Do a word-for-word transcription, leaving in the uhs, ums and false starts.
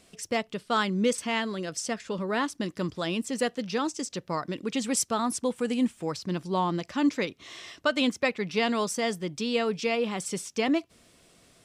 Expect to find mishandling of sexual harassment complaints is at the Justice Department, which is responsible for the enforcement of law in the country. But the Inspector General says the D O J has systemic